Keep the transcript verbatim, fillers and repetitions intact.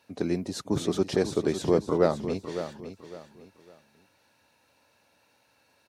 Dell'indiscusso successo dei suoi programmi,